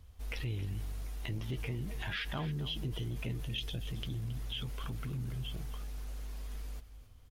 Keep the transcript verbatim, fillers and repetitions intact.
Krähen entwickeln erstaunlich intelligente Strategien zur Problemlösung.